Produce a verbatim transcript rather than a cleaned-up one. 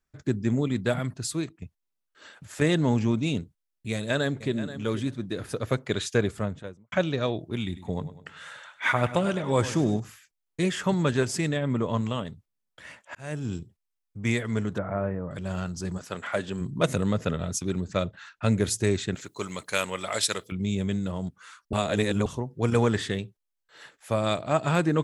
تقدموا لي دعم تسويقي؟ فين موجودين؟ يعني أنا يمكن يعني أنا لو جيت بدي أفكر أشتري فرانشايز محلي أو اللي يكون، حاطالع وأشوف إيش هم جالسين يعملوا أونلاين. هل بيعملوا دعاية وإعلان زي مثلا حجم مثلا مثلا على سبيل المثال هانجر ستيشن في كل مكان، ولا عشرة في المية منهم اللي أخره، ولا ولا شيء؟ فهذه